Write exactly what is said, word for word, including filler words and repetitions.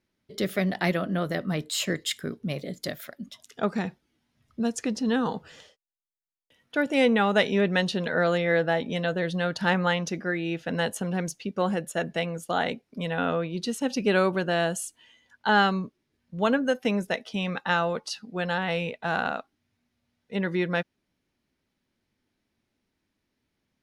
different. I don't know that my church group made it different. Okay. That's good to know. Dorothy, I know that you had mentioned earlier that, you know, there's no timeline to grief, and that sometimes people had said things like, you know, you just have to get over this. Um, one of the things that came out when I uh, interviewed my